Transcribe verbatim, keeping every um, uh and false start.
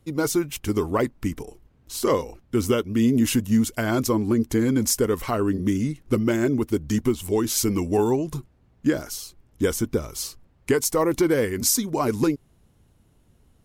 message to the right people. So, does that mean you should use ads on LinkedIn instead of hiring me, the man with the deepest voice in the world? Yes. Yes, it does. Get started today and see why LinkedIn...